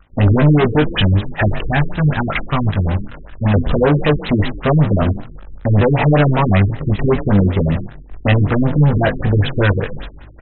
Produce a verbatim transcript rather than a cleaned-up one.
And when the Egyptians had cast them out from them, and the plague had ceased from them, and they had a mind to take them again, and bring them back to their service,